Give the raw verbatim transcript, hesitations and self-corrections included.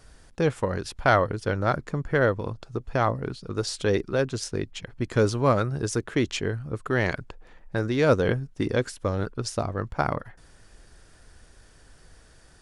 Therefore its powers are not comparable to the powers of the state legislature, because one is the creature of grant, and the other the exponent of sovereign power.